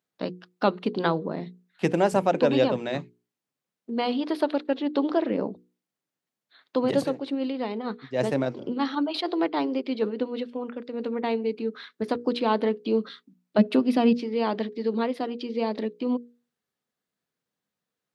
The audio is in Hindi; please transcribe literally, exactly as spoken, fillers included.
लाइक कब कितना हुआ है। कितना सफर कर तुम्हें लिया क्या तुमने? पता? मैं ही तो सफर कर रही हूँ, तुम कर रहे हो। तुम्हें तो जैसे सब कुछ मिल ही रहा है ना। मैं जैसे मैं मैं हमेशा तुम्हें टाइम देती हूँ, जब भी तुम मुझे फोन करते हो मैं तुम्हें टाइम देती हूँ। मैं सब कुछ याद रखती हूँ, बच्चों की सारी चीजें याद रखती हूँ, तुम्हारी सारी चीजें याद रखती हूँ।